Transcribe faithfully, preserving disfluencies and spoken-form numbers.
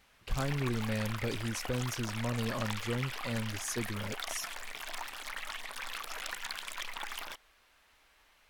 kindly man, but he spends his money on drink and cigarettes.